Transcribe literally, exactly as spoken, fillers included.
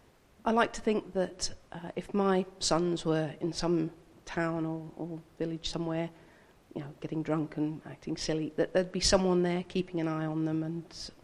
I like to think that uh, if my sons were in some town or, or village somewhere, you know, getting drunk and acting silly, that there'd be someone there keeping an eye on them and